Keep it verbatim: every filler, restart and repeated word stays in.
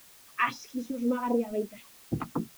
Aski susmagarria baita.